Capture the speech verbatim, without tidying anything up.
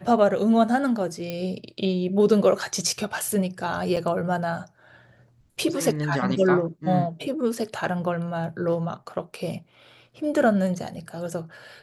알파바를 응원하는 거지. 이 모든 걸 같이 지켜봤으니까 얘가 얼마나 피부색 고생했는지 다른 아니까? 걸로 음. 어 피부색 다른 걸말로 막 그렇게 힘들었는지 아니까. 그래서